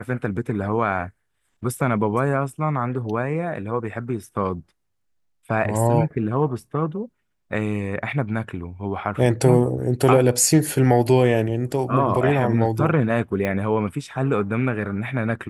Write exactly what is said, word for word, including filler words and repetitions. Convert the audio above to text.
عارف انت البيت اللي هو، بص انا بابايا اصلا عنده هوايه اللي هو بيحب يصطاد، اه، فالسمك اللي هو بيصطاده آه، احنا بناكله هو يعني حرفيا. انتوا انتوا لا اه لابسين في الموضوع، يعني انتوا اه مجبرين احنا على الموضوع. بنضطر ناكل، يعني هو مفيش حل قدامنا غير ان احنا ناكله.